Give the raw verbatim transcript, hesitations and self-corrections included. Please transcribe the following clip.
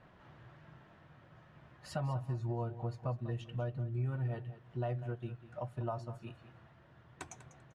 Some of his work was published by the Muirhead Library of Philosophy.